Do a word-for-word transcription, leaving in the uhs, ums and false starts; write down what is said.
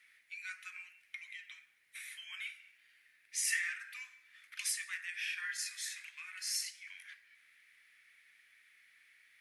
engatando no plug do fone, certo? Você vai deixar seu celular assim, ó.